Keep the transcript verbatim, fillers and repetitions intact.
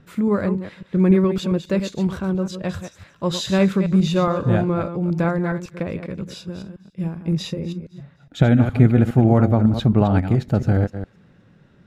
vloer. En de manier waarop ze met tekst omgaan, dat is echt als schrijver bizar om, ja. uh, om daar naar te kijken. Dat is uh, ja, insane. Zou je nog een keer willen verwoorden waarom het zo belangrijk is dat er